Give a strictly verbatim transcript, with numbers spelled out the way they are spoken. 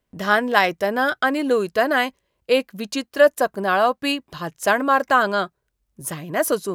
धान लायतना आनी लुयतनाय एक विचित्र चकनळावपी भातसाण मारता हांगां. जायना सोंसूं.